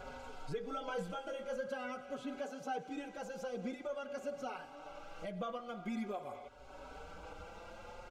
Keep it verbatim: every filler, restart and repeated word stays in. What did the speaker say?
যেগুলো মাইজ ভান্ডারের কাছে চায়, আটকশির কাছে চায়, পীরের কাছে চায়, বিরি বাবার কাছে চায়। এক বাবার নাম বিরি বাবা।